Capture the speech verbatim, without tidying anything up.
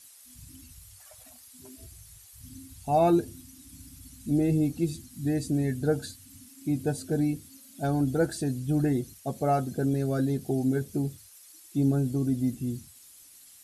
हाल में ही किस देश ने ड्रग्स की तस्करी एवं ड्रग्स से जुड़े अपराध करने वाले को मृत्यु की मंजूरी दी थी?